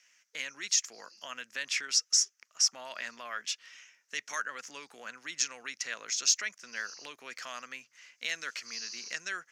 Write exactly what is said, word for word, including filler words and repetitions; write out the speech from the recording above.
and reached for on adventures small and large. They partner with local and regional retailers to strengthen their local economy and their community, and they're